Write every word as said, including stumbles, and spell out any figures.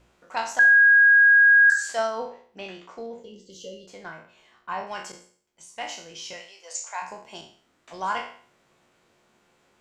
Across the so many cool things to show you tonight. I want to especially show you this crackle paint. A lot of